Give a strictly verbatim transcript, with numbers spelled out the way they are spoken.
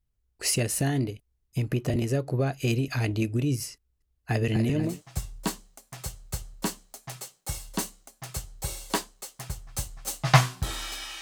kusya Sunday empeta neeza kuba eri aha degrees abiri n'emwe